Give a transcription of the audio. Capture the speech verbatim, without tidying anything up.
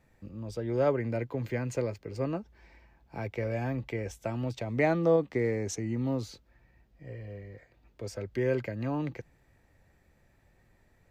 nos ayuda a brindar confianza a las personas, a que vean que estamos chambeando, que seguimos eh, pues al pie del cañón. Que...